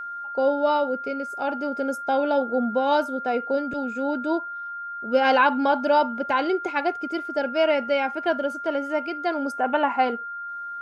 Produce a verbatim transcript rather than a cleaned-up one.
قوة وتنس أرضي وتنس طاولة وجمباز وتايكوندو وجودو وألعاب مضرب. اتعلمت حاجات كتير في تربية رياضية على فكرة، دراستها لذيذة جدا ومستقبلها حلو.